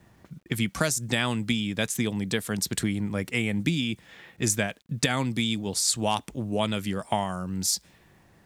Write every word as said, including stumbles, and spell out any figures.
if you press down B, that's the only difference between like A and B, is that down B will swap one of your arms